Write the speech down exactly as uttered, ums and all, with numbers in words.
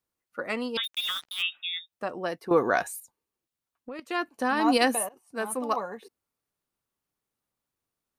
for any that led to arrests. Which at the time, Not yes, the best. that's Not a lot.